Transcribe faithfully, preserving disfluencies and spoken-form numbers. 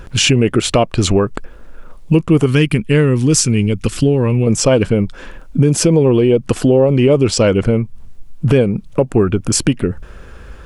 The shoemaker stopped his work, looked with a vacant air of listening at the floor on one side of him, then similarly at the floor on the other side of him, then upward at the speaker.